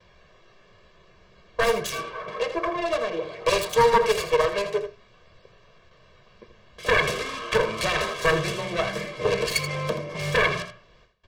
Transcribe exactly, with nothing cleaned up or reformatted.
Panchi. ¿Esto cómo lo llamarías? Esto es lo que literalmente... con ganas, con ganas.